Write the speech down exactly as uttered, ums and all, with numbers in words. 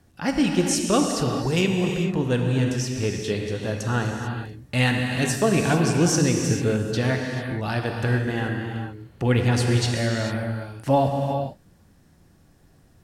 I think it spoke to way more people than we anticipated, James, at that time. And it's funny, I was listening to the Jack Live at Third Man, Boarding House Reach era, Vault